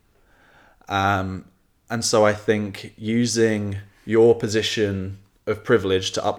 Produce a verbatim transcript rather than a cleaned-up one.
Um, and so I think using your position of privilege to